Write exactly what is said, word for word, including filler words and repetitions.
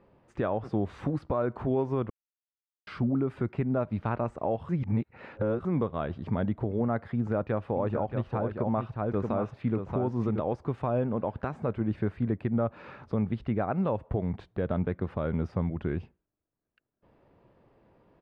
hast ja auch so Fußballkurse, Schule für Kinder. Wie war das auch im Bereich? Ich meine, die Corona-Krise hat ja für euch auch nicht halt gemacht. Das heißt, viele Kurse sind ausgefallen und auch das natürlich für viele Kinder so ein wichtiger Anlaufpunkt, der dann weggefallen ist, vermute ich.